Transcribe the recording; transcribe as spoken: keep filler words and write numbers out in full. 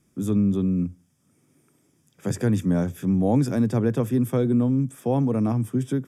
so ein, so ein, ich weiß gar nicht mehr, für morgens eine Tablette auf jeden Fall genommen, vorm oder nach dem Frühstück.